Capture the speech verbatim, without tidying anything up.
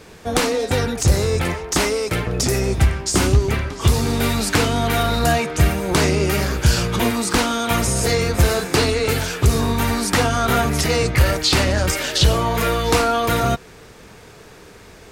Take, take, take. So who's gonna light the way? Who's gonna save the day? Who's gonna take a chance? Show the